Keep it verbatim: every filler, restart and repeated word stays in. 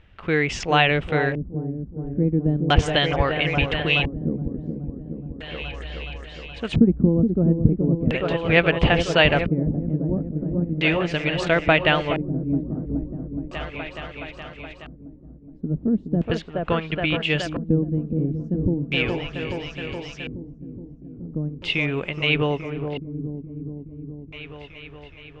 query slider for greater than, less than, or in between. So it's pretty cool. Let's go ahead and take a look at it. We have a test site up here. And what we're going to do is I'm going to start by downloading. So the first step is going to be just building a simple view. Going to enable